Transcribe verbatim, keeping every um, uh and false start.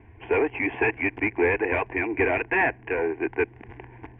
so that you said you'd be glad to help him get out of debt. Uh, that, that